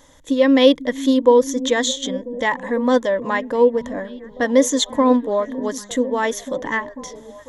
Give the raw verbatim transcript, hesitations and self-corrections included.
Thea made a feeble suggestion that her mother might go with her, but Missus Kronborg was too wise for that.